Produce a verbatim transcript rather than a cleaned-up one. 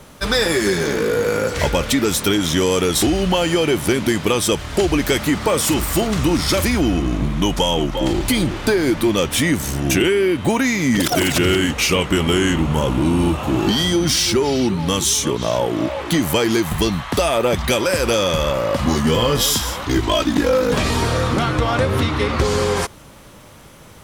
A partir das treze horas, o maior evento em praça pública que Passo Fundo já viu. No palco, Quinteto Nativo, Tchê Guri, D J Chapeleiro Maluco e o show nacional que vai levantar a galera. Munhoz e Mariano. Agora eu fiquei doido.